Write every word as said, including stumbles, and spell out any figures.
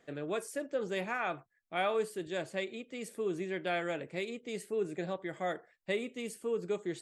and what symptoms they have, I always suggest, hey, eat these foods. These are diuretic. Hey, eat these foods. It can help your heart. Hey, eat these foods. Go for your